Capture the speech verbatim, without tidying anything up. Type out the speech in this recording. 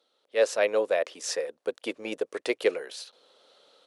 "Yes, I know that," he said, "but give me the particulars."